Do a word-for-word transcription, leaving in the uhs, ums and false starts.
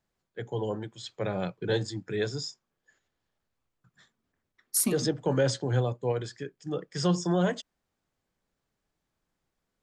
econômicos para grandes empresas. Sim. Eu sempre começo com relatórios que, que, que são, são narrativos.